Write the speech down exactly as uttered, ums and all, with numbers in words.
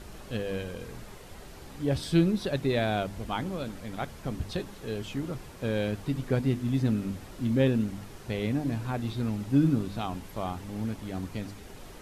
Øh, jeg synes, at det er på mange måder en, en ret kompetent øh, shooter. Øh, det de gør, det er, at de ligesom imellem banerne har de sådan nogle vidneudsagn fra nogle af de amerikanske